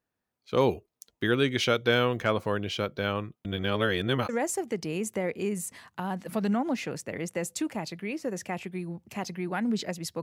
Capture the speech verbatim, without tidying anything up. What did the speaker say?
So Beer League is shut down, California shut down, nangyari yun naman. The rest of the days, there is, uh, for the normal shows, there is, there's two categories. So there's category category one, which as we spoke